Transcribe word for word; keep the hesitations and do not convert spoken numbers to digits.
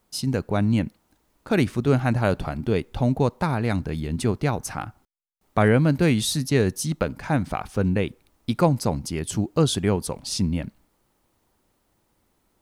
新的观念，克里夫顿和他的团队通过大量的研究调查，把人们对于世界的基本看法分类，一共总结出二十六种信念。